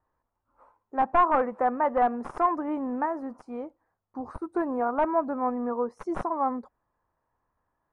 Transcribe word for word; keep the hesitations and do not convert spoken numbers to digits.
La parole est à Madame Sandrine Mazetier, pour soutenir l'amendement numéro six cent vingt-trois.